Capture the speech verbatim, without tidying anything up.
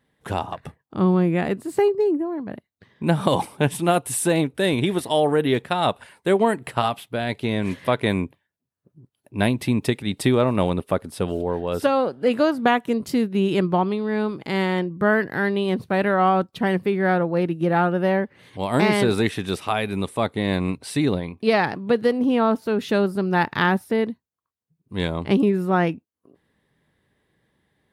cop. Oh my God. It's the same thing. Don't worry about it. No, that's not the same thing. He was already a cop. There weren't cops back in fucking nineteen tickety-two. I don't know when the fucking Civil War was. So it goes back into the embalming room, and Bert, Ernie, and Spider are all trying to figure out a way to get out of there. Well, Ernie and, says they should just hide in the fucking ceiling. Yeah, but then he also shows them that acid. Yeah. And he's like,